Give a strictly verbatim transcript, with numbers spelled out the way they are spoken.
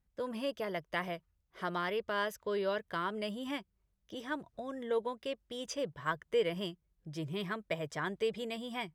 तुम्हें क्या लगता है हमारे पास कोई और काम नहीं है कि हम उन लोगों के पीछे भागते रहें जिन्हें हम पहचानते भी नहीं हैं?